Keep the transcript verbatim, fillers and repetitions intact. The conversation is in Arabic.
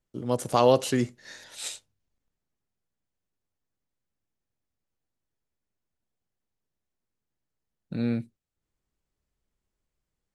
اللي ما تتعوضش دي. امم